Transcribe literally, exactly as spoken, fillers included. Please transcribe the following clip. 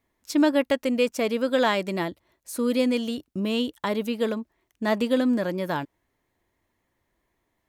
പശ്ചിമഘട്ടത്തിന്റെ ചരിവുകളായതിനാൽ Suryanelli May അരുവികളും നദികളും നിറഞ്ഞതാണ്.